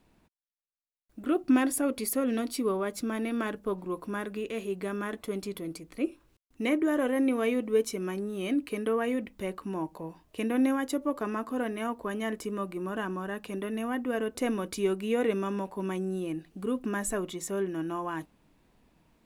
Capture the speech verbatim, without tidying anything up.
Grup mar Sauti Sol nochiwo wach mane mar pogruok margi e higa mar twenty twenty-three? Ne dwarore ni wayud weche manyien kendo wayud pek moko. Kendo ne wachopo kama koro ne ok wanyal timo gimoro amora kendo ne wadwaro temo tiyo gi yore mamoko manyien, grup ma Sauti Sol no nowacho.